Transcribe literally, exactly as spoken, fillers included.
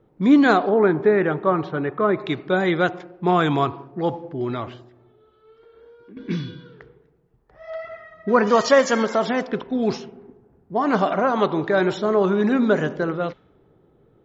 Minä olen teidän kanssanne kaikki päivät maailman loppuun asti. Vuoden tuhatseitsemänsataaseitsemänkymmentäkuusi vanha Raamatun käännös sanoo hyvin ymmärrettävällä